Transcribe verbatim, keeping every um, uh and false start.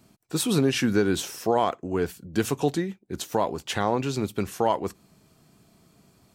This was an issue that is fraught with difficulty, it's fraught with challenges, and it's been fraught with